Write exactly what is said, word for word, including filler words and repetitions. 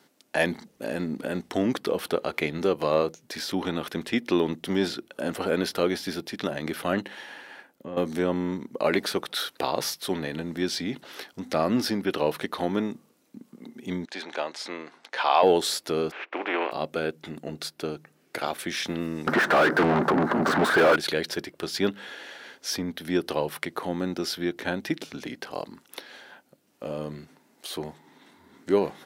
ein, ein, ein Punkt auf der Agenda war die Suche nach dem Titel. Und mir ist einfach eines Tages dieser Titel eingefallen. Wir haben alle gesagt, passt, so nennen wir sie. Und dann sind wir drauf gekommen, in diesem ganzen Chaos der Studioarbeiten und der grafischen Gestaltung und, und, und das musste ja alles gleichzeitig passieren, sind wir drauf gekommen, dass wir kein Titellied haben. Ähm, so, ja.